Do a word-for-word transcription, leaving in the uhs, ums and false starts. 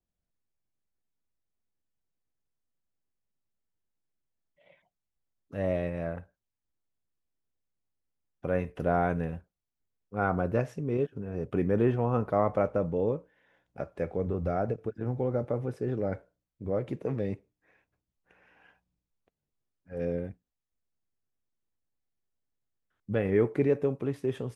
É, pra entrar, né? Ah, mas é assim mesmo, né? Primeiro eles vão arrancar uma prata boa, até quando dá, depois eles vão colocar pra vocês lá. Igual aqui também. É. Bem, eu queria ter um PlayStation